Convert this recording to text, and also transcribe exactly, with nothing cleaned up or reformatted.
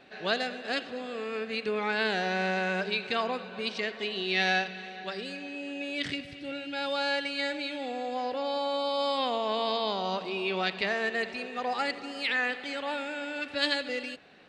ولم أكن بدعائك رب شقيا وإني خفت الموالي من ورائي وكانت امرأتي عاقرا فهب لي